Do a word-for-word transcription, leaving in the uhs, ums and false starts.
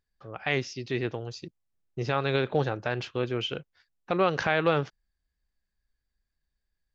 很爱惜这些东西。你像那个共享单车，就是它乱开乱